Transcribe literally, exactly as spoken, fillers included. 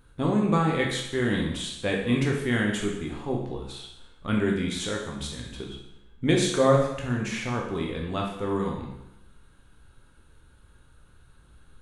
Knowing by experience that interference would be hopeless under these circumstances, Miss Garth turned sharply and left the room.